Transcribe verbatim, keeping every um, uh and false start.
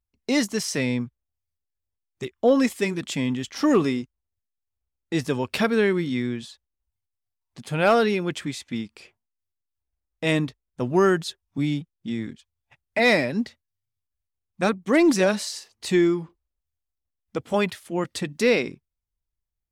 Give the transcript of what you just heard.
is the same. The only thing that changes truly is the vocabulary we use, the tonality in which we speak, and the words we use. And that brings us to the point for today.